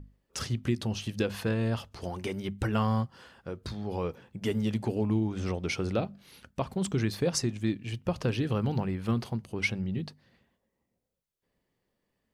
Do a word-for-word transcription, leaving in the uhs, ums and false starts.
tripler ton chiffre d'affaires, pour en gagner plein, pour gagner le gros lot, ce genre de choses-là. Par contre, ce que je vais te faire, c'est que je vais, je vais te partager vraiment dans les vingt à trente prochaines minutes